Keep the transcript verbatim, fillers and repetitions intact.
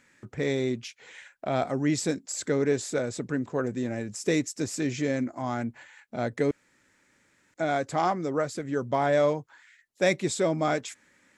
page, uh, a recent SCOTUS, uh, Supreme Court of the United States decision on uh, go. Uh, Tom, the rest of your bio. Thank you so much.